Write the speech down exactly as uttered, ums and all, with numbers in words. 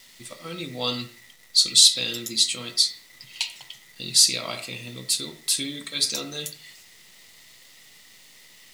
We've got only one sort of span of these joints, and you see our I K handle tool two goes down there.